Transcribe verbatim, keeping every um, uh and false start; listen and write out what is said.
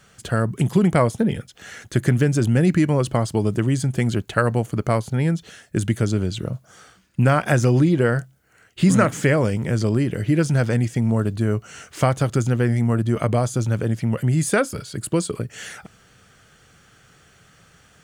terrible, including Palestinians, to convince as many people as possible that the reason things are terrible for the Palestinians is because of Israel. Not as a leader. He's right. not failing as a leader. He doesn't have anything more to do. Fatah doesn't have anything more to do. Abbas doesn't have anything more. I mean, he says this explicitly.